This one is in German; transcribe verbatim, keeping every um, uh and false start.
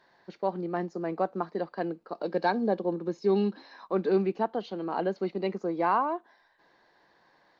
gesprochen, die meinten so: „Mein Gott, mach dir doch keine Ko Gedanken da drum, du bist jung und irgendwie klappt das schon immer alles.“ Wo ich mir denke so: „Ja“